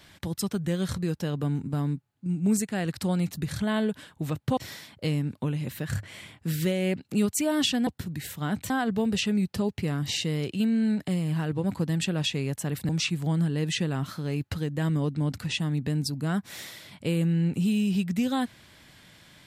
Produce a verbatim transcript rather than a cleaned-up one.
פורצות הדרך ביותר במוזיקה האלקטרונית בכלל ובפופ, או להפך. והיא הוציאה השנה בפרט האלבום בשם יוטופיה, שאם האלבום הקודם שלה שיצא לפני שברון הלב שלה אחרי פרידה מאוד מאוד קשה מבן זוגה, היא הגדירה